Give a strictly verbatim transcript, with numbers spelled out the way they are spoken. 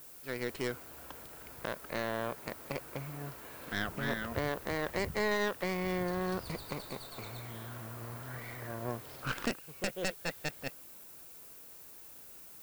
Right here too.